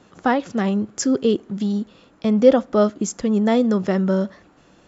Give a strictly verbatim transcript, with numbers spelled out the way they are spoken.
five nine two eight V and date of birth is twenty nine November